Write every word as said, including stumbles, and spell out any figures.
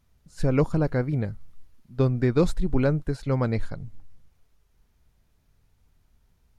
Se aloja la cabina, donde dos tripulantes lo manejan.